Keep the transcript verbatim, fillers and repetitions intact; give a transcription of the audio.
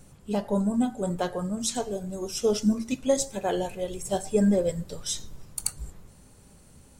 La comuna cuenta con un salón de usos múltiples para la realización de eventos.